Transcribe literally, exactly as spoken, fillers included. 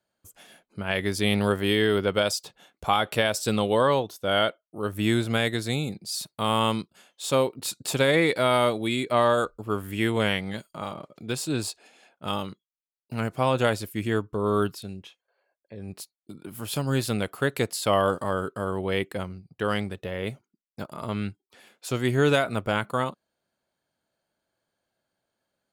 Magazine Review, the best podcast in the world that reviews magazines. Um, so t- today uh, we are reviewing. Uh, this is. Um, I apologize if you hear birds and and for some reason the crickets are are, are awake um during the day. Um, so if you hear that in the background,